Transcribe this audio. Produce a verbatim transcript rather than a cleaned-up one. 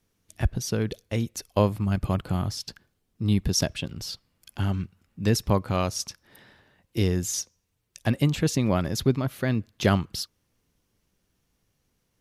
episode eight of my podcast, New Perceptions. Um, this podcast is an interesting one. It's with my friend Jumps.